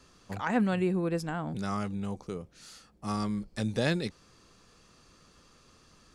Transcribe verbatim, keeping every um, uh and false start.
I have no idea who it is now. Now I have no clue. Um, and then it